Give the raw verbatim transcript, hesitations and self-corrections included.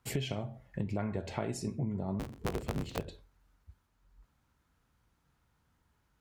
Fischer entlang der Theiß in Ungarn wurde vernichtet.